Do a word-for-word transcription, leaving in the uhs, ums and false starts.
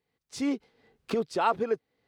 ছিঃ, কেউ চা ফেলে